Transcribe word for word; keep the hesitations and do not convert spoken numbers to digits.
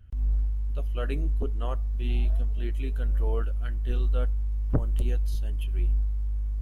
The flooding could not be completely controlled until the twentieth century.